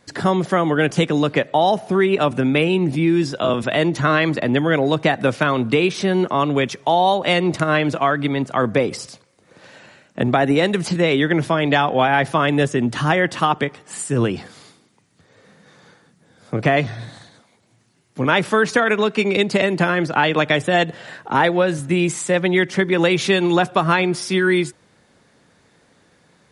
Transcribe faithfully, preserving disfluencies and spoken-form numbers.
come from. We're going to take a look at all three of the main views of end times, and then we're going to look at the foundation on which all end times arguments are based. And by the end of today, you're going to find out why I find this entire topic silly. Okay? When I first started looking into end times, I, like I said, I was the seven-year tribulation left behind series